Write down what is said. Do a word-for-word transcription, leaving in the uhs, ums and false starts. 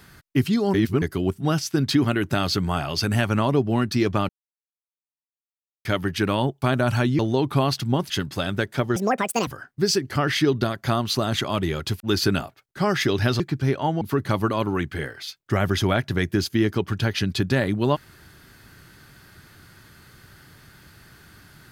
If you own a vehicle with less than two hundred thousand miles and have an auto warranty about coverage at all, find out how you a low-cost month plan that covers more parts than ever. Visit carshield.com slash audio to listen up. CarShield has you could pay almost for covered auto repairs. Drivers who activate this vehicle protection today will